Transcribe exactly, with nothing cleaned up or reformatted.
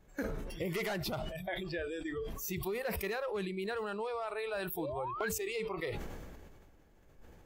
¿En qué cancha? En la cancha de Atlético. Si pudieras crear o eliminar una nueva regla del fútbol, ¿cuál sería y por qué?